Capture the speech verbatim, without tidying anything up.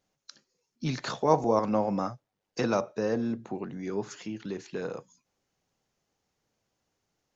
Il croit voir Norma et l'appelle pour lui offrir les fleurs.